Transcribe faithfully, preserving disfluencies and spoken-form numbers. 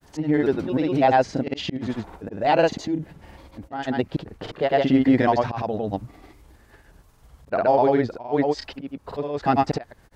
here that really has some issues with attitude and trying to kick at you, you can always hobble them. But always, always keep close contact